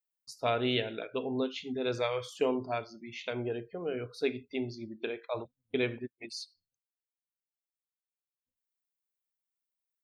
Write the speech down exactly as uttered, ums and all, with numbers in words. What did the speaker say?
tarihi yerlerde. Onlar için de rezervasyon tarzı bir işlem gerekiyor mu? Yoksa gittiğimiz gibi direkt alıp girebilir miyiz?